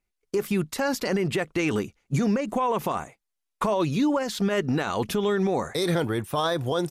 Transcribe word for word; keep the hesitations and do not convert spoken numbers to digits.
If you test and inject daily, you may qualify. Call U S Med now to learn more. eight hundred, five one three